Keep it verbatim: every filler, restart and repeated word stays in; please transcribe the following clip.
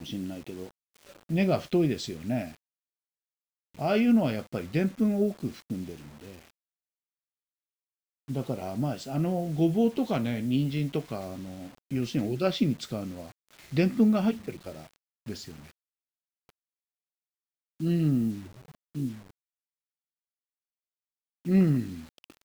もしれないけど、根が太いですよね。ああいうのはやっぱりでんぷんを多く含んでるので、だから甘いです。あのごぼうとかね、人参とか、あの要するにお出汁に使うのはでんぷんが入ってるからですよね。うん、うん、うん。